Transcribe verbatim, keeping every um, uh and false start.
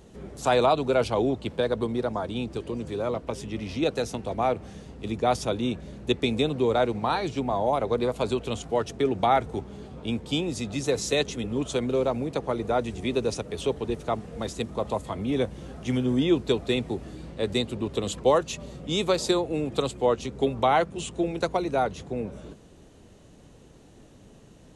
sai lá do Grajaú, que pega Belmira Marim, Teotônio Vilela, para se dirigir até Santo Amaro, ele gasta ali, dependendo do horário, mais de uma hora. Agora ele vai fazer o transporte pelo barco em quinze, dezessete minutos, vai melhorar muito a qualidade de vida dessa pessoa, poder ficar mais tempo com a tua família, diminuir o teu tempo é, dentro do transporte, e vai ser um transporte com barcos com muita qualidade, com